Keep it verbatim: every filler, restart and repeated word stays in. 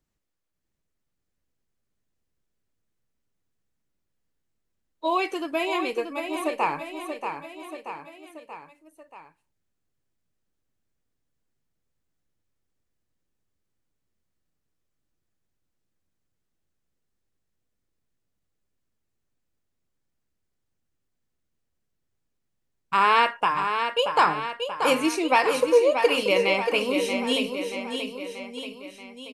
Oi, tudo bem, Oi, amiga? tudo Como é que bem, você amiga? Tudo tá? bem, Como você amiga? Tudo tá? bem, Como você amiga? tá? Tudo bem, Como você amiga? Como tá? é que você tá? Ah, tá. Ah, Então, tá. Então, existem vários tipos existem de vários trilha, tipos de né? Tem trilha, os né? Tem os ninhos, ninhos, ninhos, ninhos,